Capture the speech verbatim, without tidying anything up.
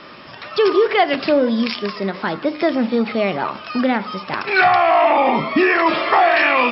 Dude, you guys are totally useless in a fight. This doesn't feel fair at all. I'm gonna have to stop. No! You failed!